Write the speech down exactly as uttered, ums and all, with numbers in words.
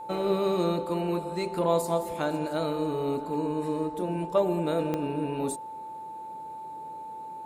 عنكم الذكر صفحا أن كنتم قوما مسلمين.